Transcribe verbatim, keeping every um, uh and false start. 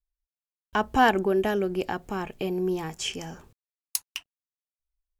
Apar go ndalo gi apar en mia achiel.